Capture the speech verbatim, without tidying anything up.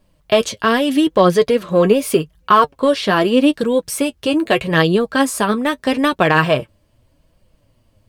H I V positive होने से आपको शारीरिक रूप से किन कठिनाइयों का सामना करना पड़ा है?